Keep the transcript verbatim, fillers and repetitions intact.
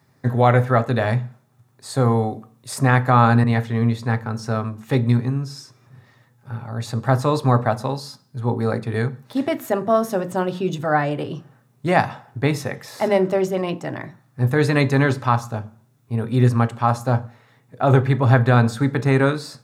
Drink water throughout the day. So you snack on, in the afternoon, you snack on some Fig Newtons uh, or some pretzels. More pretzels is what we like to do. Keep it simple so it's not a huge variety. Yeah, basics. And then Thursday night dinner. And Thursday night dinner is pasta. You know, eat as much pasta. Other people have done sweet potatoes.